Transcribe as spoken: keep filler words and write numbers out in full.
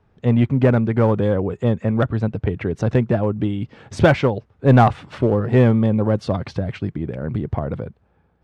and you can get him to go there with, and, and represent the Patriots. I think that would be special enough for him and the Red Sox to actually be there and be a part of it.